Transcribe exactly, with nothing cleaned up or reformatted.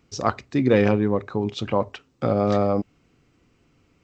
aktig grej hade ju varit coolt såklart. Uh,